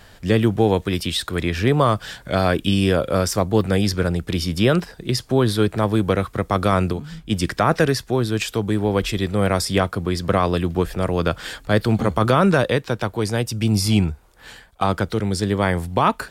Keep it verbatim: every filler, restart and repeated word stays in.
для любого политического режима, и свободно избранный президент использует на выборах пропаганду, и диктатор использует, чтобы его в очередной раз якобы избрала любовь народа. Поэтому пропаганда — это такой, знаете, бензин, который мы заливаем в бак,